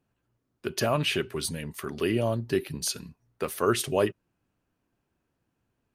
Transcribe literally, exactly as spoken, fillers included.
The township was named for Leon Dickinson, the first white